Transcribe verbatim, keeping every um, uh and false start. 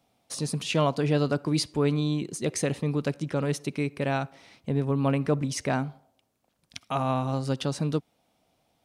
Vlastně jsem přišel na to, že je to takový spojení jak surfingu, tak té kanoistiky, která je mi od malinka blízká. A začal jsem to